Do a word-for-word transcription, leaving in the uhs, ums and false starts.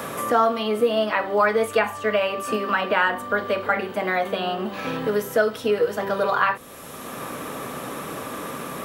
So amazing. I wore this yesterday to my dad's birthday party dinner thing. It was so cute. It was like a little act.